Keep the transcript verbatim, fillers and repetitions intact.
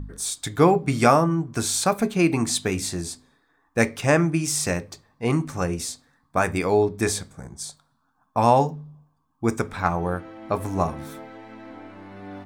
to go beyond the suffocating spaces that can be set in place by the old disciplines, all with the power of love.